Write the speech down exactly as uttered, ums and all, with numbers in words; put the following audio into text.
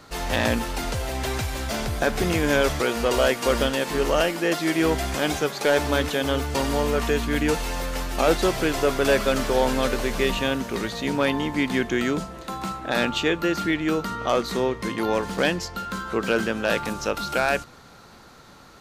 and Happy New Year. Press the like button if you like this video and subscribe my channel for more latest video. Also press the bell icon to all notification to receive my new video to you, and share this video also to your friends to tell them like and subscribe.